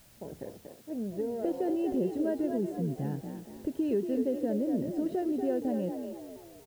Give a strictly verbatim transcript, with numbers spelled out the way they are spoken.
패션이 대중화되고 있습니다. 특히 요즘 패션은 소셜미디어 상에